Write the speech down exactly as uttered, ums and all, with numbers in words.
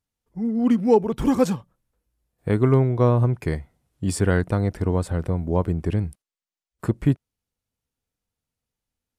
우리 모압으로 돌아가자. 에글론과 함께 이스라엘 땅에 들어와 살던 모압인들은 급히